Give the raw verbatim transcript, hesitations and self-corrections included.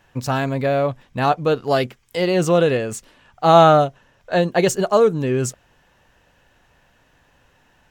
time ago now, but like it is what it is. Uh, and I guess in other news,